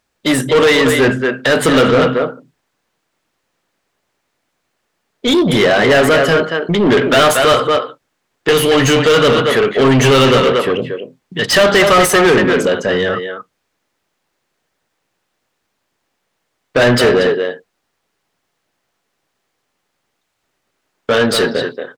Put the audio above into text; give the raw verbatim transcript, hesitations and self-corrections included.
İz, orayı izledim. Hatırladım. İyiydi ya. Ya zaten bilmiyorum. Ben aslında biraz oyunculuklara da bakıyorum. Oyunculara da bakıyorum. Ya Çağatay'ı falan seviyorum ben zaten ya. Bence de. Bence de.